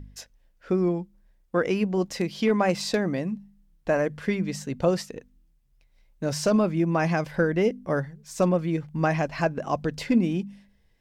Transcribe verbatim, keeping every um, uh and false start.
who were able to hear my sermon that I previously posted. Now, some of you might have heard it, or some of you might have had the opportunity